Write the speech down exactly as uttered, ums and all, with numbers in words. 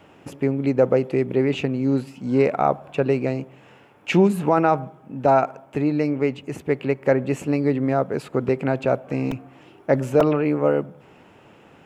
इस पर उंगली दबाई तो एब्रेविएशन यूज़, ये आप चले गए choose one of the three language, इस पर क्लिक करें जिस लैंग्वेज में आप इसको देखना चाहते हैं। Axillary verb